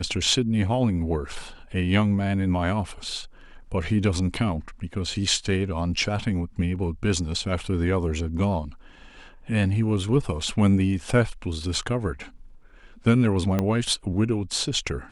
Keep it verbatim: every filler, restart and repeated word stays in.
Mister Sidney Hollingworth, a young man in my office, but he doesn't count because he stayed on chatting with me about business after the others had gone, and he was with us when the theft was discovered. Then there was my wife's widowed sister,